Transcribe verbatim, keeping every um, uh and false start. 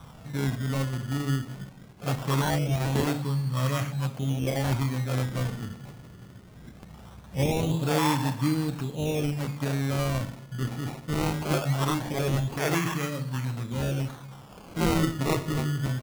بإذن الله بتقول السلام عليكم ورحمة الله وبركاته. All praise is due to Almighty Allah, the sustainer and nourisher and cherisher of the universe, all blessings